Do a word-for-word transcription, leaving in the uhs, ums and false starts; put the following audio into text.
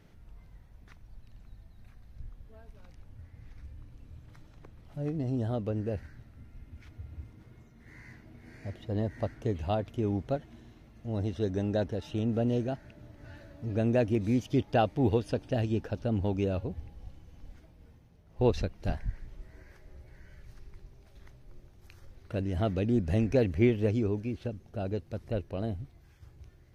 अरे नहीं, यहाँ बंदर। अब चले पक्के घाट के ऊपर, वहीं से गंगा का सीन बनेगा। गंगा के बीच की टापू हो सकता है कि ख़त्म हो गया हो हो सकता है। कल यहाँ बड़ी भयंकर भीड़ रही होगी, सब कागज़ पत्थर पड़े हैं।